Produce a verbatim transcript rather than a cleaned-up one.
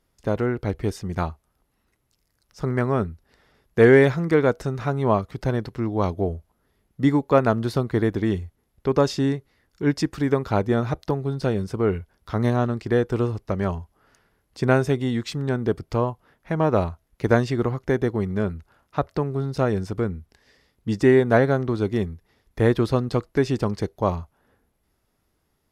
를 발표했습니다. 성명은 내외의 한결같은 항의와 규탄에도 불구하고 미국과 남조선 괴뢰들이 또다시 을지프리던 가디언 합동군사연습을 강행하는 길에 들어섰다며 지난 세기 육십 년대부터 해마다 계단식으로 확대되고 있는 합동군사연습은 미제의 날강도적인 대조선 적대시 정책과